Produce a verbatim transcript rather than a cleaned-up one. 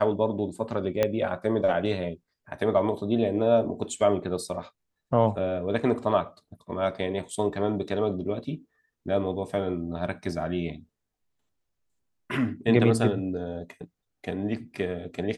هحاول برضو الفتره اللي جايه دي اعتمد عليها، يعني اعتمد على النقطه دي، لان انا ما كنتش بعمل كده الصراحه. ف... اه. ولكن اقتنعت اقتنعت يعني، خصوصا كمان بكلامك دلوقتي. لا، الموضوع فعلا هركز عليه يعني. انت جميل جدا. مثلا، آه، كان كان ليك آه، كان ليك